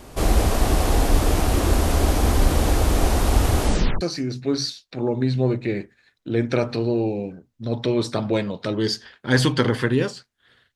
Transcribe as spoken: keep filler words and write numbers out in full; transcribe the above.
Y después, por lo mismo de que le entra todo, no todo es tan bueno, tal vez. ¿A eso te referías?